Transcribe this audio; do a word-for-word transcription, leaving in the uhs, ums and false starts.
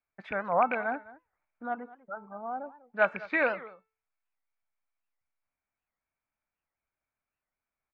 Meteor Mother, né? Finalizou agora. Já assistiu?